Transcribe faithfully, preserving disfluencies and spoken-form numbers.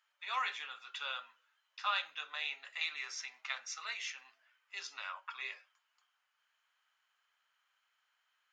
The origin of the term time domain aliasing cancellation is now clear.